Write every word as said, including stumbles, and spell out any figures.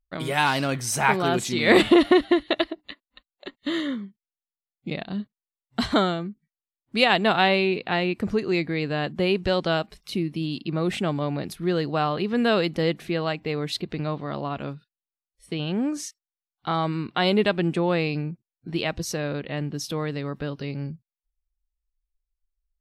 From yeah, I know exactly what you year. mean. yeah. Um, yeah, no, I, I completely agree that they build up to the emotional moments really well, even though it did feel like they were skipping over a lot of things. Um, I ended up enjoying the episode and the story they were building